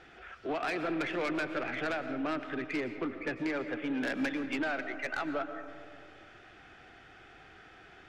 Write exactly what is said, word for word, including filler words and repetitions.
وأيضا مشروع الماء الحشرات من المناطق الريفية بكل ثلاثمائة وثلاثين مليون دينار اللي كان أمضى